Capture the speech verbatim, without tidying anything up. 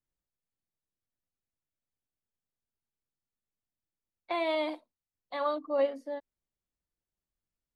É, é uma coisa.